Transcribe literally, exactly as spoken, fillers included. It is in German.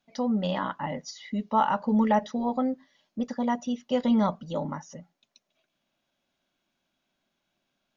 mehr als Hyperakkumulatoren mit relativ geringer Biomasse.